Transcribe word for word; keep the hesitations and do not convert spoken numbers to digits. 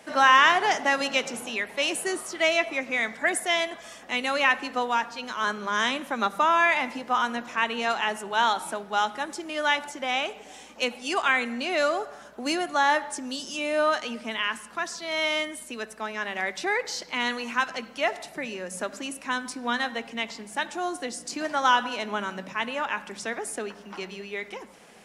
Glad that we get to see your faces today if you're here in person. I know we have people watching online from afar and people on the patio as well. So welcome to New Life today. If you are new, we would love to meet you. You can ask questions, see what's going on at our church, and we have a gift for you. So please come to one of the Connection Centrals. There's two in the lobby and one on the patio after service, so we can give you your gift.